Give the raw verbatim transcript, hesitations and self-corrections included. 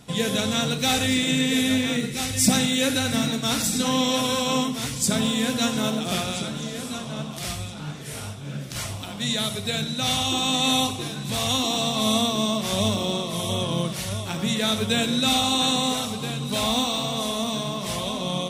سيدنا الغريب سيدنا المخزوم سيدنا الآن أبي عبد الله أبي عبد الله